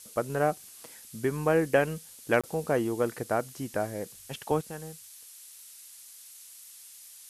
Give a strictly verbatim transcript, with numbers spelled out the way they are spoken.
पंद्रह विंबलडन लड़कों का युगल खिताब जीता है। नेक्स्ट क्वेश्चन है